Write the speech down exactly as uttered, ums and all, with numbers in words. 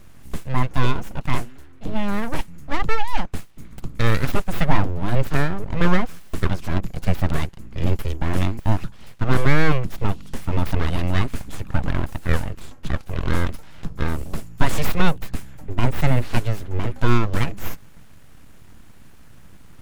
Montage, okay. Yeah, wrap, wrap it up. Uh, I think this about one time in my life, I was drunk. It tasted like minty burning. Ugh. But my mom smoked for most of my young life. She quit when I was a college. Kept my mom. Um, but she smoked Benson and Hedges menthol rinse.